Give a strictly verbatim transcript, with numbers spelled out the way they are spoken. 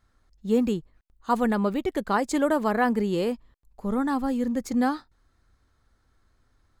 ஏண்டி, அவ நம்ம வீட்டுக்கு காய்ச்சலோட வர்றாங்கறியே, கொரோனாவா இருந்துச்சுன்னா?